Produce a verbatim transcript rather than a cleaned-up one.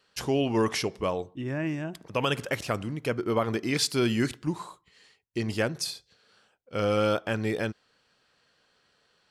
schoolworkshop wel. Ja, ja. Dan ben ik het echt gaan doen. Ik heb, we waren de eerste jeugdploeg in Gent. Uh, en, en